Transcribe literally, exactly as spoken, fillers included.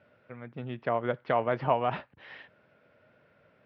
什么进去搅吧搅吧搅吧。